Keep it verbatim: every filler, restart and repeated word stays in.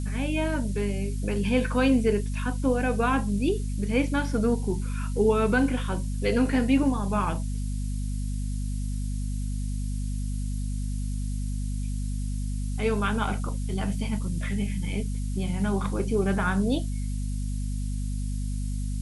معايا ب- اللي هي الكوينز اللي بتتحط ورا بعض دي، بتهيألي اسمها سودوكو وبنك الحظ، لانهم كانوا بيجوا مع بعض. ايوه معانا ارقام، لا بس احنا كنا بنتخانق خناقات، يعني انا واخواتي وولاد عمي.